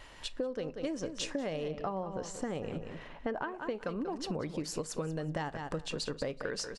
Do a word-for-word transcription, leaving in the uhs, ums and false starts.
Building is a trade all the same, and I think a much more useless one than that of butchers or bakers.